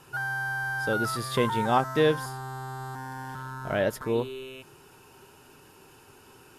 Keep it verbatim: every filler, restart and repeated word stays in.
So this is changing octaves. Alright, that's cool.